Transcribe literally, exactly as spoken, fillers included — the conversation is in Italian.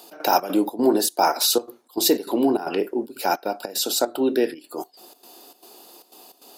trattava di un comune sparso con sede comunale ubicata presso Sant'Ulderico.